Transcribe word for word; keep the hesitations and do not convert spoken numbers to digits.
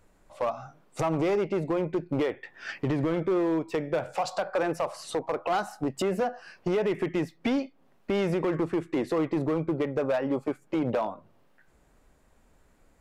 uh, from where it is going to get, it is going to check the first occurrence of superclass, which is uh, here if it is P, P is equal to fifty, so it is going to get the value fifty down.